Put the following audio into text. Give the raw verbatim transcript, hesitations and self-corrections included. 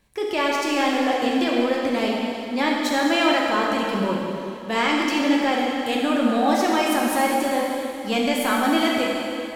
Cash ചെയ്യാനുള്ള എന്റെ ഊഴത്തിനായി ഞാൻ ക്ഷമയോടെ കാത്തിരിക്കുമ്പോൾ ബാങ്ക് ജീവനക്കാരൻ എന്നോട് മോശമായി സംസാരിച്ചത് എന്റെ സമനില തെറ്റി.